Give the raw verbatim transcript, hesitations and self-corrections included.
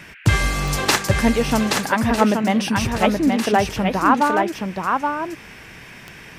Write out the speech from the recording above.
Könnt ihr schon in Ankara mit Menschen sprechen, die vielleicht schon da waren?